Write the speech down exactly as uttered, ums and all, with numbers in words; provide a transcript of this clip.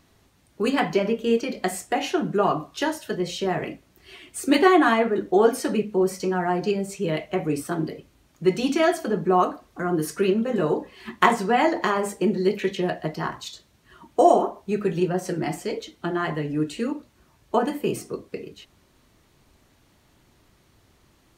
We have dedicated a special blog just for this sharing. Smitha and I will also be posting our ideas here every Sunday. The details for the blog are on the screen below, as well as in the literature attached. Or you could leave us a message on either YouTube or the Facebook page.